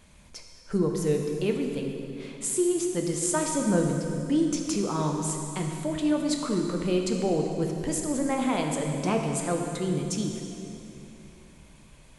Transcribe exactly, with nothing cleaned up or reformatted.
who observed everything, seized the decisive moment, beat to arms, and forty of his crew prepared to board with pistols in their hands and daggers held between their teeth.